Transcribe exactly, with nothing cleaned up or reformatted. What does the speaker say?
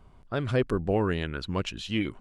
I'm Hyperborean as much as you.